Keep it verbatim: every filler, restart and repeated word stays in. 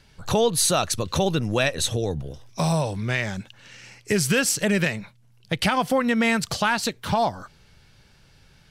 Cold sucks, but cold and wet is horrible. Oh, man. Is this anything? A California man's classic car